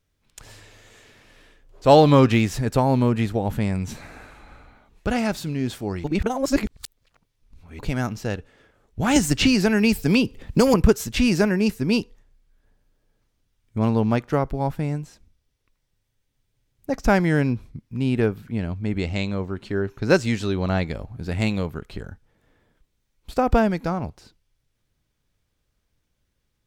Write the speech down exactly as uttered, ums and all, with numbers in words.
It's all emojis. It's all emojis, Wall fans. But I have some news for you. We came out and said, why is the cheese underneath the meat? No one puts the cheese underneath the meat. You want a little mic drop, Wall fans? Next time you're in need of, you know, maybe a hangover cure, because that's usually when I go, is a hangover cure. Stop by a McDonald's.